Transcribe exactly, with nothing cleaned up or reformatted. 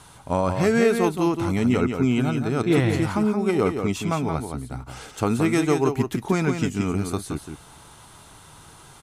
어, 해외에서도 당연히 열풍이긴 한데요. 특히 예. 한국의 열풍이 심한 것 같습니다. 전 세계적으로 비트코인을 기준으로 했었을 때